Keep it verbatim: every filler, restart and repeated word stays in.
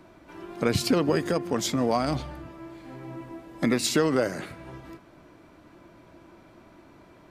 But I still wake up once in a while, and it's still there.